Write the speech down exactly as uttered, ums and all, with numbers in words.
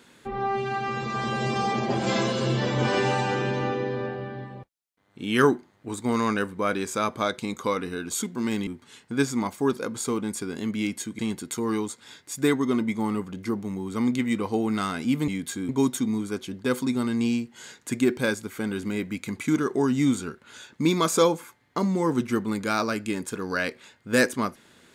Yo, what's going on, everybody? It's iPod King Carter here, the Superman, and this is my fourth episode into the N B A two K tutorials. Today we're going to be going over the dribble moves. I'm going to give you the whole nine, even YouTube go-to moves that you're definitely going to need to get past defenders, may it be computer or user. Me, myself, I'm more of a dribbling guy. I like getting to the rack. That's my...